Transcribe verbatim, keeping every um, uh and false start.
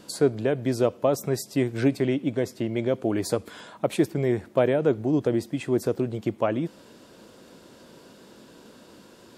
для безопасности жителей и гостей мегаполиса. Общественный порядок будут обеспечивать сотрудники полиции.